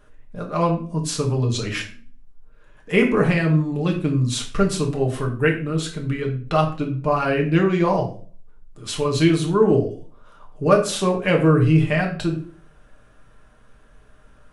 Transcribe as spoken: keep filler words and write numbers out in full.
and on, on civilization. Abraham Lincoln's principle for greatness can be adopted by nearly all. This was his rule. Whatsoever he had to